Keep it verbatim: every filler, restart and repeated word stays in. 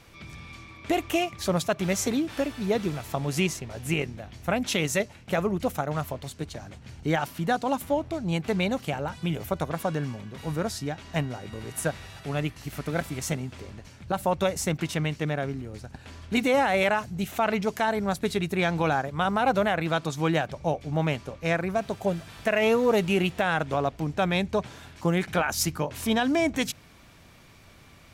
Perché sono stati messi lì? Per via di una famosissima azienda francese che ha voluto fare una foto speciale e ha affidato la foto niente meno che alla miglior fotografa del mondo, ovvero sia Anne Leibovitz, una di fotografi che se ne intende. La foto è semplicemente meravigliosa. L'idea era di farli giocare in una specie di triangolare, ma Maradona è arrivato svogliato. Oh, un momento, è arrivato con tre ore di ritardo all'appuntamento con il classico "finalmente ci